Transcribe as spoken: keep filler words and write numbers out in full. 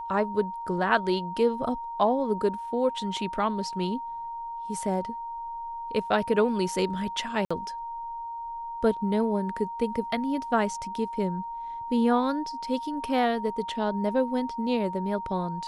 I would gladly give up all the good fortune she promised me," he said, "if I could only save my child." But no one could think of any advice to give him, beyond taking care that the child never went near the mill pond.